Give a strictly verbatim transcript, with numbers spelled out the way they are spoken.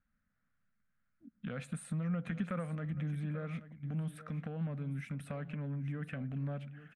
Ya işte sınırın öteki tarafındaki düzüler bunun sıkıntı olmadığını düşünüp sakin olun diyorken bunlar